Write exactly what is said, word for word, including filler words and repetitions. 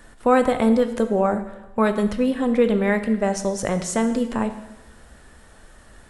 For the end of the war, more than three hundred American vessels and seventy-five